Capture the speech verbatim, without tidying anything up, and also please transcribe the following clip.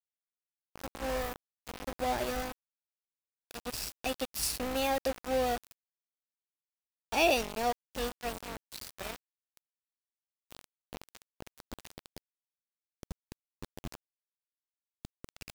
Wild. I can smell the wolf. I didn't know cave right now.